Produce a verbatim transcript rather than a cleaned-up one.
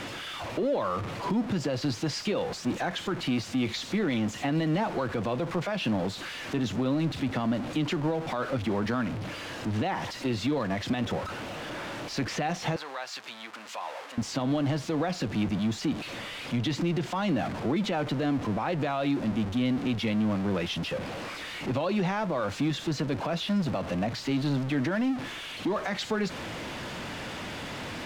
Or who possesses the skills, the expertise, the experience, and the network of other professionals that is willing to become an integral part of your journey? That is your next mentor. Success has a recipe you can follow, and someone has the recipe that you seek. You just need to find them, reach out to them, provide value, and begin a genuine relationship. If all you have are a few specific questions about the next stages of your journey, your expert is